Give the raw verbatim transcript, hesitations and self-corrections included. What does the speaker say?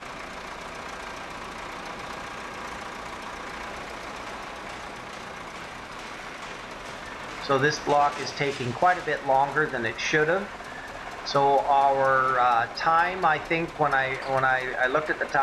So this block is taking quite a bit longer than it should have. So our uh, time, I think, when I when I, I looked at the time.